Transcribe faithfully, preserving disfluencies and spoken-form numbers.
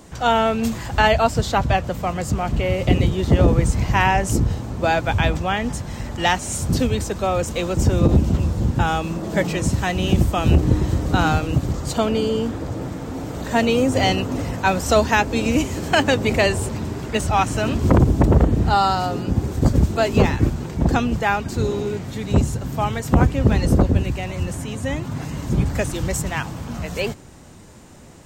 Um, I also shop at the farmer's market, and it usually always has wherever I want. Last two weeks ago, I was able to um, purchase honey from um, Tony Honeys, and I was so happy because it's awesome. Um, but yeah, come down to Judy's farmer's market when it's open again in the season, because you're missing out. I think.